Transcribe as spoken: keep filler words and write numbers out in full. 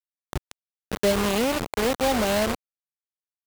Даниил Кругоман.